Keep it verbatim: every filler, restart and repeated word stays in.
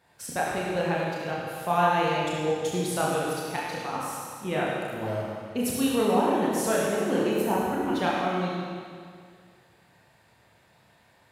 It's about people that are having to get up at five a m to walk two suburbs to catch a bus. Yeah. Wow. It's, we rely on it so heavily. It's our, pretty much our only